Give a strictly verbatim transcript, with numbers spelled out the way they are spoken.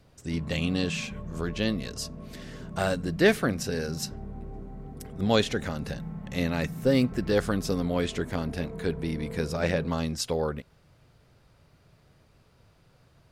the Danish Virginias. Uh, the difference is the moisture content. And I think the difference in the moisture content could be because I had mine stored